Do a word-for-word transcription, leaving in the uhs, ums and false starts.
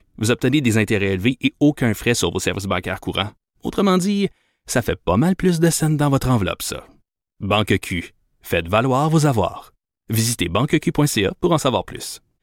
Vous obtenez des intérêts élevés et aucun frais sur vos services bancaires courants. Autrement dit, ça fait pas mal plus de scènes dans votre enveloppe, ça. Banque Q. Faites valoir vos avoirs. Visitez banque q point c a pour en savoir plus.